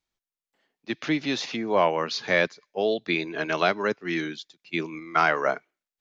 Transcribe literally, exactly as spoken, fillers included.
The previous few hours had all been an elaborate ruse to kill Myra.